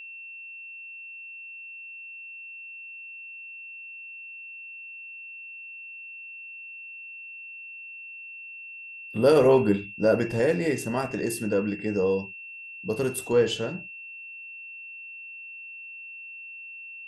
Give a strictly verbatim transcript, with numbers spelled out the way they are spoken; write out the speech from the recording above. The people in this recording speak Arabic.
لا يا راجل، لا بيتهيألي سمعت الاسم ده قبل كده. اه، بطلة سكواش، ها؟